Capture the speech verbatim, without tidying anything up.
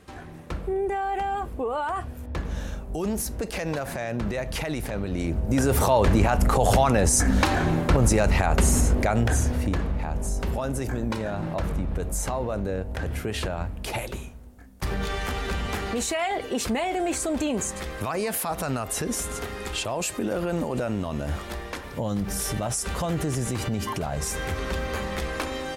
Uns bekennender Fan der Kelly Family. Diese Frau, die hat Cojones und sie hat Herz, ganz viel Herz. Freuen sich mit mir auf die bezaubernde Patricia Kelly. Michelle, ich melde mich zum Dienst. War Ihr Vater Narzisst, Schauspielerin oder Nonne? Und was konnte sie sich nicht leisten?